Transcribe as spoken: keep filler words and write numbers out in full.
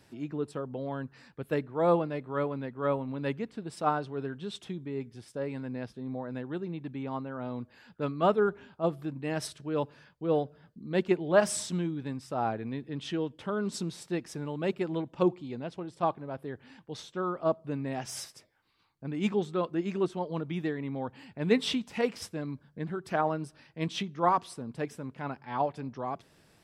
The eaglets are born, but they grow and they grow and they grow. And when they get to the size where they're just too big to stay in the nest anymore and they really need to be on their own, the mother of the nest will, will make it less smooth inside. And, it, and she'll turn some sticks and it'll make it a little pokey. And that's what it's talking about there. We'll stir up the nest. And the eagles don't, the eaglets won't want to be there anymore. And then she takes them in her talons and she drops them, takes them kind of out and drops